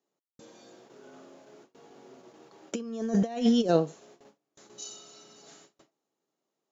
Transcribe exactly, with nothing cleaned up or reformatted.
Ты мне надоел.